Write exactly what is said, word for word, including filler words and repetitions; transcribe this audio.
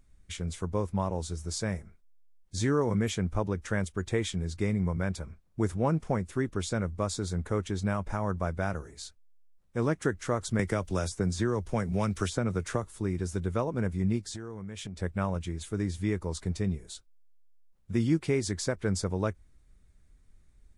for both models is the same. Zero-emission public transportation is gaining momentum, with one point three percent of buses and coaches now powered by batteries. Electric trucks make up less than zero point one percent of the truck fleet as the development of unique zero-emission technologies for these vehicles continues. The U K's acceptance of electric